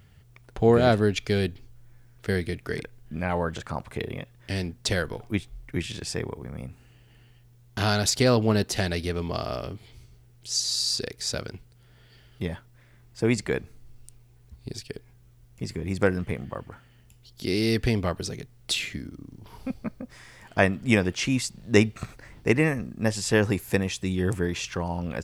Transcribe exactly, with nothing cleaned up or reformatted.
Poor, good. Average, good, very good, great. Now we're just complicating it. And terrible. We we should just say what we mean. On a scale of one to ten, I give him a six, seven. Yeah. So he's good. He's good. He's good. He's better than Peyton Barber. Yeah, Peyton Barber's like a two. And, you know, the Chiefs, they they didn't necessarily finish the year very strong as